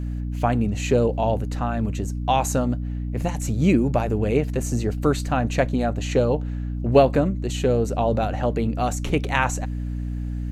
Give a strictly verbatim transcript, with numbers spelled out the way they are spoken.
finding the show all the time, which is awesome. If that's you, by the way, if this is your first time checking out the show, welcome. The show is all about helping us kick ass